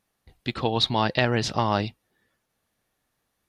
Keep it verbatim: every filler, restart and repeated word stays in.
Because my R S I